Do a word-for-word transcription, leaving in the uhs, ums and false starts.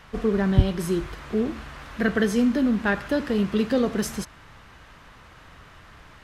El programa Èxit u representen un pacte que implica la prestació